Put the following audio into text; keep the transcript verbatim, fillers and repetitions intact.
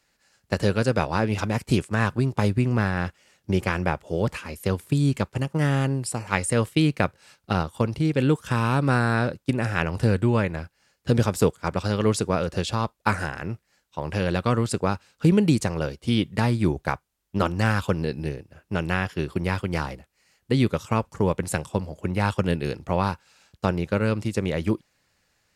แต่เธอก็จะแบบว่ามีความแอคทีฟมากวิ่งไปวิ่งมามีการแบบโหถ่ายเซลฟี่กับพนักงานถ่ายเซลฟี่กับเอ่อคนที่เป็นลูกค้ามากินอาหารของเธอด้วยนะเธอมีความสุขครับแล้วเธอก็รู้สึกว่าเออเธอชอบอาหารของเธอแล้วก็รู้สึกว่าเฮ้ยมันดีจังเลยที่ได้อยู่กับนอนหน้าคนอื่นๆนอนหน้าคือคุณย่าคุณยายนะได้อยู่กับครอบครัวเป็นสังคมของคุณย่าคนอื่นๆเพราะว่าตอนนี้ก็เริ่มที่จะมีอายุ